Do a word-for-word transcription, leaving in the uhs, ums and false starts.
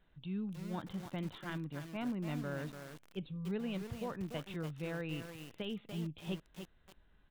do want to spend time with your family members, it's really important that you're very safe and you take